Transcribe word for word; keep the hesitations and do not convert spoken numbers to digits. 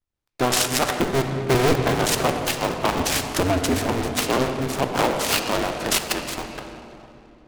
Das Sachgebiet beruht auf das Hauptzollamt, sowie die vom zweiten Verbrauchssteuerfestsetzung.